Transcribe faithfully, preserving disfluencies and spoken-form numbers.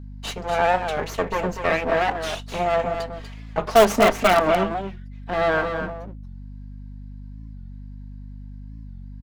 she loved her siblings very much, and a close-knit family. Um,